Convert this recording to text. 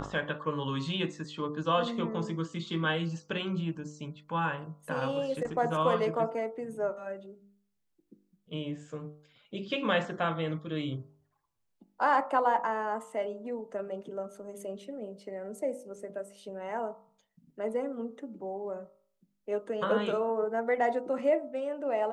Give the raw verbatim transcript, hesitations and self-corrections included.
certa cronologia de assistir o episódio, uhum. que eu consigo assistir mais desprendido, assim, tipo, ai, ah, tá, vou assistir esse episódio. Sim, você pode escolher qualquer episódio. Isso. E o que mais você tá vendo por aí? Ah, aquela, a série You também, que lançou recentemente, né? Eu não sei se você tá assistindo ela, mas é muito boa. Eu tô, eu tô, na verdade, eu tô revendo ela.